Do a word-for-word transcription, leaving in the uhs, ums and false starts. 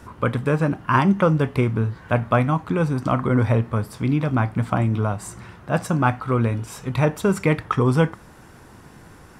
But if there's an ant on the table, that binoculars is not going to help us. We need a magnifying glass. That's a macro lens. It helps us get closer